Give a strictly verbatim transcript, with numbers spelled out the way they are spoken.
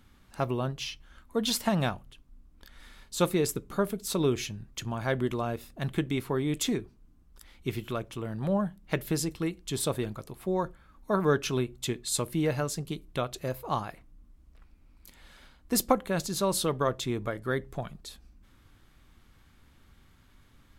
have lunch, or just hang out. Sophia is the perfect solution to my hybrid life and could be for you too. If you'd like to learn more, head physically to Sofiankatu four or virtually to sofiahelsinki dot f i. This podcast is also brought to you by Great Point.